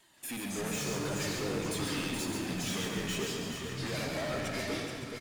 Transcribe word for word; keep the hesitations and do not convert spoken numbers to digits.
Defeated North Shore Country Road to the championship. We got a large